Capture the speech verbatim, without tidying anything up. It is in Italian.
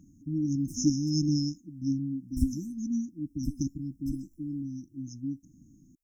più anziana di un, dei giovani o perché proprio come sviluppo